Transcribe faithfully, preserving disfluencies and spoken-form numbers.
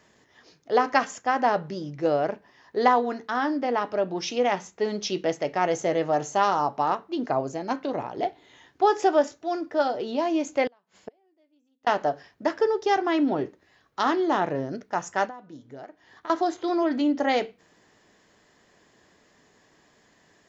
La cascada Bigger, la un an de la prăbușirea stâncii peste care se revărsa apa, din cauze naturale, pot să vă spun că ea este la fel de vizitată, dacă nu chiar mai mult. An la rând, cascada Bigger a fost unul dintre